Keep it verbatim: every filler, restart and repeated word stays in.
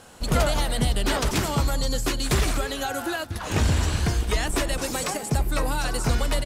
They haven't had enough. You know I'm running the city, running out of luck. Yeah, I said that with my chest, I flow hard. It's no one that